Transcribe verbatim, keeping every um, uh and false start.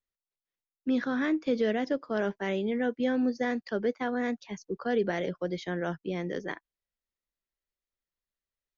می‌خواهند تجارت و کارآفرینی را بیاموزند تا بتوانند کسب و کاری برای خودشان راه بیندازند.